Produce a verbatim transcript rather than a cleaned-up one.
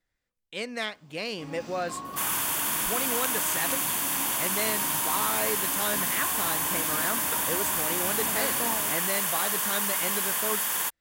In that game, it was twenty-one to seven, and then by the time halftime came around, it was twenty-one to ten, and then by the time the end of the third